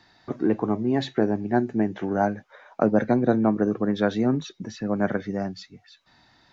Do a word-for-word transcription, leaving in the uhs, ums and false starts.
L'economia és predominantment rural, albergant gran nombre d'urbanitzacions de segones residències.